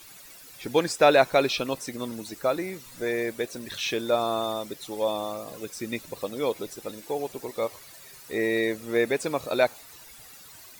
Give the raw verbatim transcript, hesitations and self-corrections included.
שבו ניסתה להקה לשנות סגנון מוזיקלי, ובעצם נכשלה בצורה רצינית בחנויות, לא הצליחה למכור אותו כל כך, ובעצם הלהקה